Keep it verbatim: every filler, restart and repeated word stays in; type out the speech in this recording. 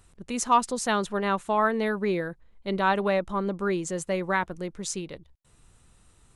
But these hostile sounds were now far in their rear, and died away upon the breeze as they rapidly proceeded.